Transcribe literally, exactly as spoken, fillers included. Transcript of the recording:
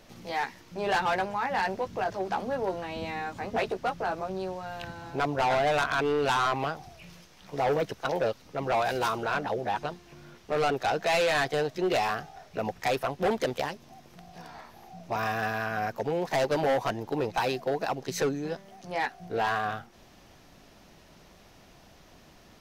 Dạ, như là hồi năm ngoái là anh Quốc là thu tổng cái vườn này khoảng bảy mươi gốc là bao nhiêu? Uh... Năm rồi là anh làm á đậu mấy chục tấn được. Năm rồi anh làm là đậu đạt lắm. Nó lên cỡ cái uh, trứng gà là một cây khoảng bốn trăm trái. Và cũng theo cái mô hình của miền Tây của cái ông kỹ sư á, dạ. Là